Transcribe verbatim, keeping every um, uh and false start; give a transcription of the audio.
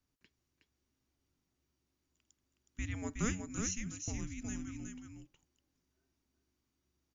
Перемотай на семь с половиной минут.